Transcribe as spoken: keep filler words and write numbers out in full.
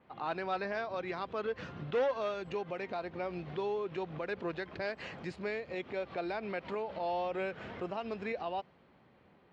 आने वाले हैं और यहाँ पर दो जो बड़े कार्यक्रम दो जो बड़े प्रोजेक्ट हैं जिसमें एक कल्याण मेट्रो और प्रधानमंत्री आवास